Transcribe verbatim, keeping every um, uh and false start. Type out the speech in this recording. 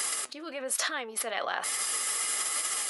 He will give us time, he said at last.